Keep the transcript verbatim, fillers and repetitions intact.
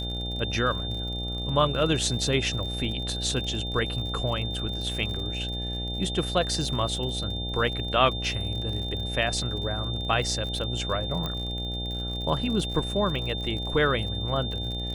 a German, among other sensational feats such as breaking coins with his fingers, used to flex his muscles and break a dog chain that had been fastened around the biceps of his right arm. While he was performing at the aquarium in London,